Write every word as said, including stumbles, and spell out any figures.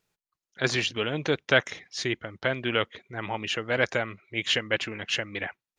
Ezüstből öntöttek, szépen pendülök, nem hamis a veretem, mégsem becsülnek semmire.